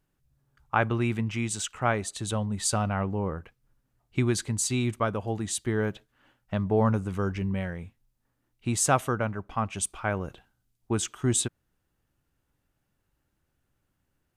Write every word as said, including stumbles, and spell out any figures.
I believe in Jesus Christ, his only Son, our Lord. He was conceived by the Holy Spirit and born of the Virgin Mary. He suffered under Pontius Pilate, was crucified,